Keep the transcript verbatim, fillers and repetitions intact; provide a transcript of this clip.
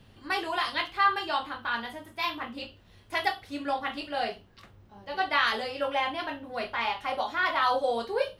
ไม่รู้แหละงั้นถ้าไม่ยอมทำตามนะฉันจะแจ้งพันทิปฉันจะพิมพ์ลงพันทิปเลยแล้วก็ด่าเลยโรงแรมเนี่ยมันห่วยแตกใครบอกห้าดาวโหทุย